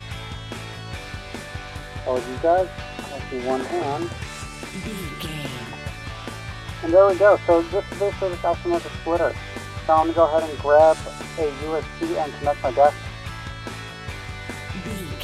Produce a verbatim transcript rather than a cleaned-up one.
Oh, he does. That's one hand. And there we go. So this is basically just acting like a splitter. So I'm going to go ahead and grab a U S B and connect my deck.